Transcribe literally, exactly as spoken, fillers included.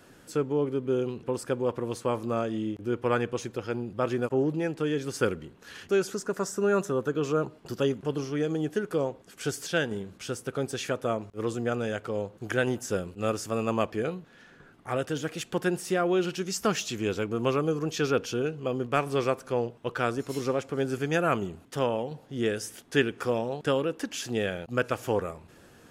Co by było, gdyby Polska była prawosławna i gdyby Polanie poszli trochę bardziej na południe, to jedź do Serbii. To jest wszystko fascynujące, dlatego że tutaj podróżujemy nie tylko w przestrzeni, przez te końce świata rozumiane jako granice narysowane na mapie, ale też jakieś potencjały rzeczywistości, wiesz, jakby możemy w gruncie rzeczy, mamy bardzo rzadką okazję podróżować pomiędzy wymiarami. To jest tylko teoretycznie metafora.